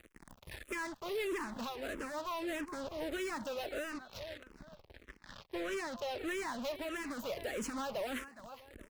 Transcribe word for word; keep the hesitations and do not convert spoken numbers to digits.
งานก็ยังอยากทำเลยแต่ว่าพ่อแม่เขาก็อยากจะแบบเออเขาก็อยากจะไม่อยากให้พ่อแม่เขาเสียใจใช่ไหมแต่ว่า